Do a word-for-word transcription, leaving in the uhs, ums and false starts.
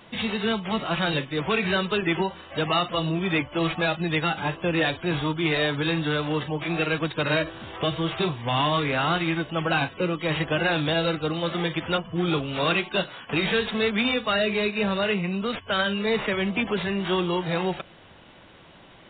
चीजें जो है बहुत आसान लगती है। फॉर एग्जाम्पल देखो, जब आप मूवी देखते हो उसमें आपने देखा एक्टर या एक्ट्रेस जो भी है, विलन जो है वो स्मोकिंग कर रहा है, कुछ कर रहा है, तो आप सोचते हो वाह यार ये तो इतना बड़ा एक्टर हो कैसे कर रहा है, मैं अगर करूंगा तो मैं कितना कूल लगूंगा। और एक रिसर्च में भी ये पाया गया है कि हमारे हिंदुस्तान में सेवेंटी परसेंट जो लोग हैं वो